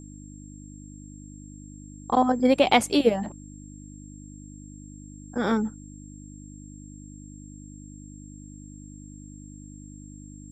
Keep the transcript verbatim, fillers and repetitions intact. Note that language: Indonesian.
Oh, jadi kayak S I ya? Heeh.